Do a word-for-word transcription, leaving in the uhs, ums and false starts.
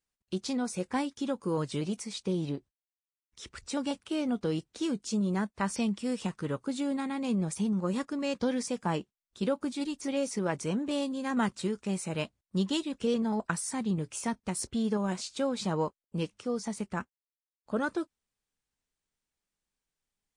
いちの世界記録を樹立している。キプチョゲ系のと一騎打ちになったせんきゅうひゃくろくじゅうななねんのせんごひゃくメートル世界記録樹立レースは全米に生中継され、逃げる系のをあっさり抜き去ったスピードは視聴者を熱狂させた。この時、